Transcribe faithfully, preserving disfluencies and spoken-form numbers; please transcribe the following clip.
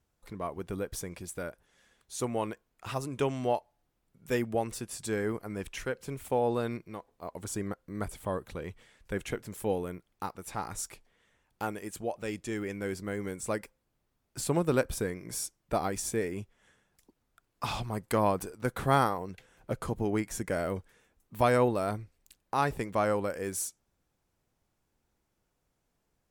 talking about with the lip sync is that someone hasn't done what they wanted to do, and they've tripped and fallen, not obviously me- metaphorically, they've tripped and fallen at the task, and it's what they do in those moments. Like, some of the lip syncs that I see, oh my God, The Crown a couple of weeks ago, Viola, I think Viola is